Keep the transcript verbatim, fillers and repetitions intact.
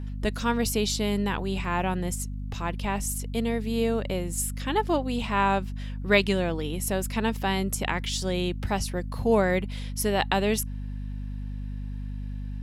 the conversation that we had on this podcast interview is kind of what we have regularly. So it's kind of fun to actually press record so that others